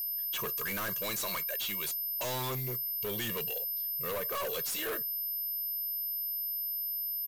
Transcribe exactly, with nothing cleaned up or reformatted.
scored thirty-nine points, something like that. She was unbelievable. And we're like, oh, let's see her